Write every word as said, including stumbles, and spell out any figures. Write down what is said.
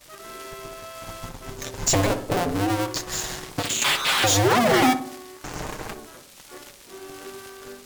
Тебе